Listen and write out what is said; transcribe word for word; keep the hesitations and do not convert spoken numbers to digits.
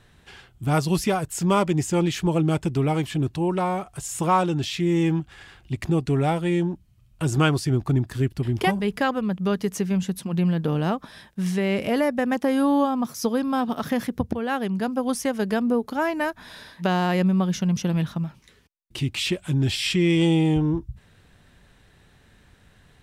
ואז רוסיה עצמה, בניסיון לשמור על מעט הדולרים שנותרו לה, אסרה על אנשים לקנות דולרים. אז מה הם עושים? הם קונים קריפטו במקום? כן, בעיקר במטבעות יציבים שצמודים לדולר, ואלה באמת היו המחזורים הכי הכי פופולריים, גם ברוסיה וגם באוקראינה, בימים הראשונים של המלחמה. כי כשאנשים